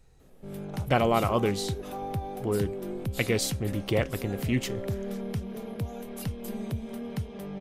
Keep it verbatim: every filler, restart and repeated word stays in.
that a lot of others would, I guess, maybe get like in the future.